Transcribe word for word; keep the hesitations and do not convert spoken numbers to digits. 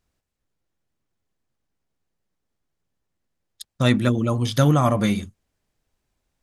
طيب لو لو مش دولة عربية.